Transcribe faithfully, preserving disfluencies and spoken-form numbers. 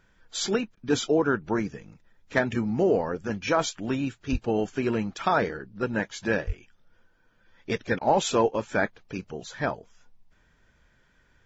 Sleep-disordered breathing can do more than just leave people feeling tired the next day. It can also affect people's health.